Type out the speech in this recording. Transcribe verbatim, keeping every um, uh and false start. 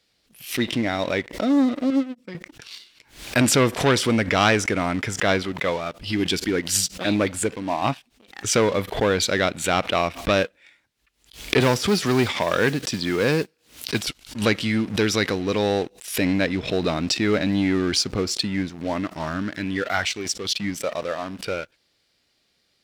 freaking out, like, oh, oh, like, and so of course when the guys get on, because guys would go up, he would just be like, and like zip them off. So of course I got zapped off, but it also was really hard to do it. It's like you, there's like a little thing that you hold on to, and you're supposed to use one arm, and you're actually supposed to use the other arm to